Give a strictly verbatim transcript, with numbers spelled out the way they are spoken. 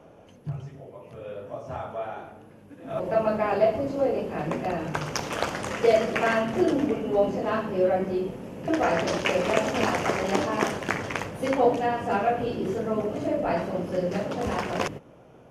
ทั้งสิบหกอำเภอก็ทราบว่ากรรมการและผู้ช่วยเลขาธิการเจ็ดนางพึ่งบุญวงชนะเฮรัญยิผู้ฝ่ายส่งเสริมและพัฒนาศักยภาพสิบหกนางสารพีอิสโรผู้ช่วยฝ่ายส่งเสริมและพัฒนา